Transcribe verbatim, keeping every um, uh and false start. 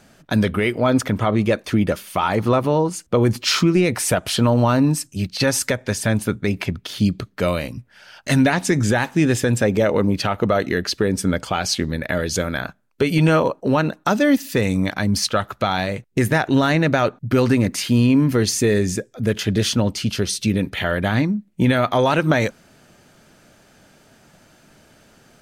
And the great ones can probably get three to five levels. But with truly exceptional ones, you just get the sense that they could keep going. And that's exactly the sense I get when we talk about your experience in the classroom in Arizona. But you know, one other thing I'm struck by is that line about building a team versus the traditional teacher-student paradigm. You know, a lot of my